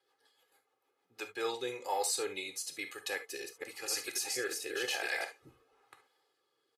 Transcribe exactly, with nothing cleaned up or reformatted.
The building also needs to be protected because of its heritage tag.